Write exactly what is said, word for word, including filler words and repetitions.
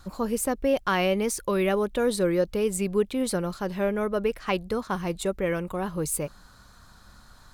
অংশ হিচাপে আই N S ঐৰাৱতৰ জৰিয়তে জিবুতিৰ জনসাধাৰণৰ বাবে খাদ্য সাহায্য প্ৰেৰণ কৰা হৈছে।